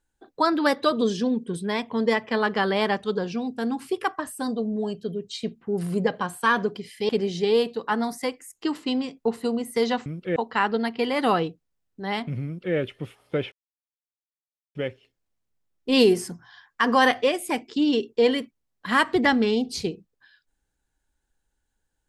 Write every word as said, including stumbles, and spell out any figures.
Quando é todos juntos, né? Quando é aquela galera toda junta, não fica passando muito do tipo vida passada, o que fez daquele jeito, a não ser que o filme, o filme seja É, focado naquele herói, né? uhum, é tipo flashback. Isso. Agora, esse aqui, ele rapidamente